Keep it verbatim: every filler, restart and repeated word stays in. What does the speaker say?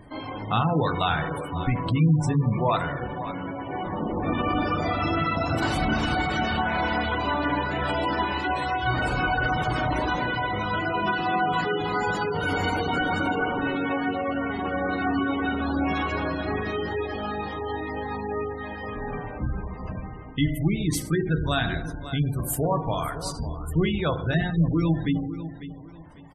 Our life begins in water. If we split the planet into four parts, three of them will be